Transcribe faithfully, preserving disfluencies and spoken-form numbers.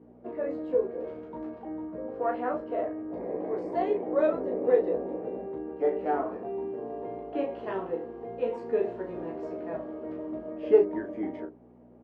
Coast children, for health care, for safe roads and bridges. Get counted. Get counted. It's good for New Mexico. Shape your future.